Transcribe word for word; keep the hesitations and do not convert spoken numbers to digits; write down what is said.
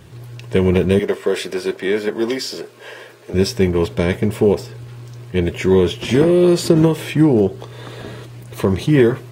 Then when that negative pressure disappears, it releases it. And this thing goes back and forth. And it draws just enough fuel from here